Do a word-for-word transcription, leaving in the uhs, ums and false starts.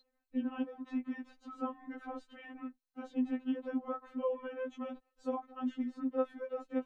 In einem Ticket zusammengefasst werden. Das integrierte Workflow-Management sorgt anschließend dafür, dass der